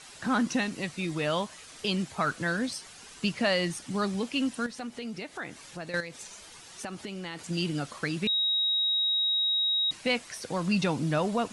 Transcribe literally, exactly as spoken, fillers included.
content, if you will, in partners, because we're looking for something different, whether it's something that's meeting a craving fix or we don't know what